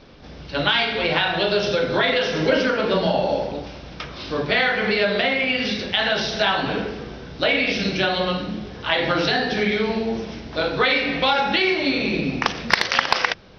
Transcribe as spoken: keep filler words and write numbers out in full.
Tonight we have with us the greatest wizard of them all. Prepare to be amazed and astounded. Ladies and gentlemen, I present to you the great Bardini.